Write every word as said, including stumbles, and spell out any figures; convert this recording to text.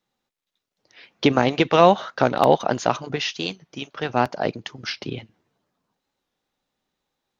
Gemeingebrauch kann auch an Sachen bestehen, die im Privateigentum stehen.